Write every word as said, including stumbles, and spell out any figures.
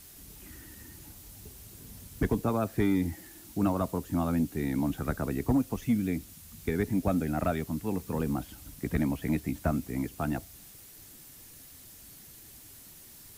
Me contaba hace una hora aproximadamente Montserrat Caballé, ¿cómo es posible que de vez en cuando en la radio, con todos los problemas que tenemos en este instante en España,